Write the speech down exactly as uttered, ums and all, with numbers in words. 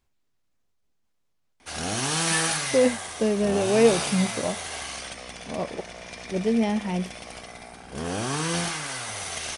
对对对对，我也有听说。我我我之前还